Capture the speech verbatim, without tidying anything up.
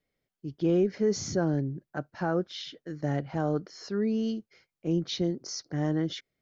He gave his son a pouch that held three ancient Spanish